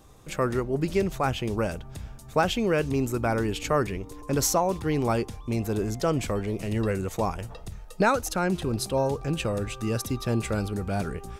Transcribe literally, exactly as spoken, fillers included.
charger will begin flashing red. Flashing red means the battery is charging, and a solid green light means that it is done charging and you're ready to fly. Now it's time to install and charge the S T ten transmitter battery.